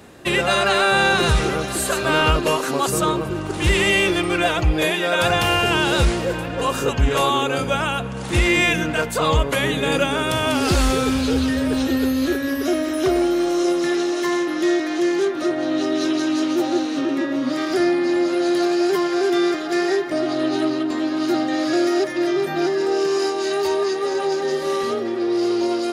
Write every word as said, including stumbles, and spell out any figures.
Sənə baxmasam bilmirəm neylərəm. Baxıb yarıma bir də tab eylərəm.